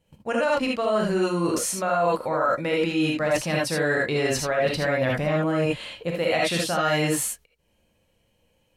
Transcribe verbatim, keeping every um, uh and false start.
What about people who smoke, or maybe breast cancer is hereditary in their family? If they exercise,